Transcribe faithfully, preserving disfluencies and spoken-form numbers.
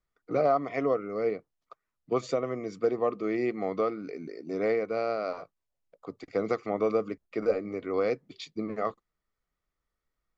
لا يا عم، حلوة الرواية. بص انا بالنسبة لي برضو ايه موضوع ال- ال- القراية ده، كنت كلمتك في الموضوع ده قبل كده، ان الروايات بتشدني